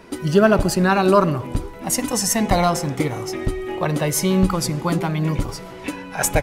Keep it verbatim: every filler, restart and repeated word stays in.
y llévalo a cocinar al horno a ciento sesenta grados centígrados, cuarenta y cinco a cincuenta minutos, hasta